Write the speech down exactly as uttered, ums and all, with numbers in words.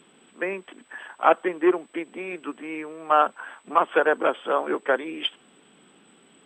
atender um pedido de uma, uma celebração eucarística.